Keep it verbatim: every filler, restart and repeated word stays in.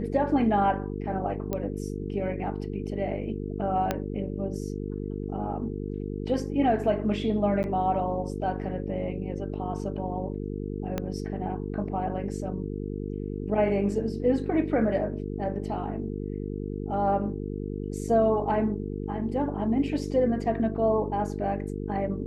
It's definitely not kind of like what it's gearing up to be today. Uh, it was um, just, you know, it's like machine learning models, that kind of thing. Is it possible? I was kind of compiling some writings. It was, it was pretty primitive at the time. Um, so I'm I'm I'm interested in the technical aspect. I'm